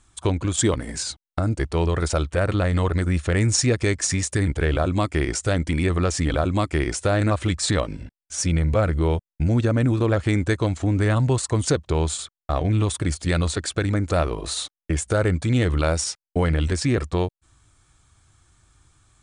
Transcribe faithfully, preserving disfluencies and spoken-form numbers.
Conclusiones. Ante todo, resaltar la enorme diferencia que existe entre el alma que está en tinieblas y el alma que está en aflicción. Sin embargo, muy a menudo la gente confunde ambos conceptos, aun los cristianos experimentados. Estar en tinieblas, o en el desierto,